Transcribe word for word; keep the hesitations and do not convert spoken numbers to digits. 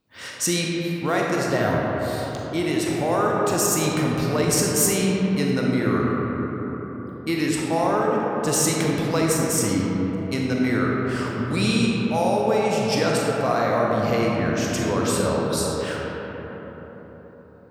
See, write this down. It is hard to see complacency in the mirror. It is hard to see complacency in the mirror. We always justify our behaviors to ourselves.